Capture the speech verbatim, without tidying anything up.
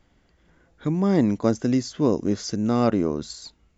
her mind constantly swirled with scenarios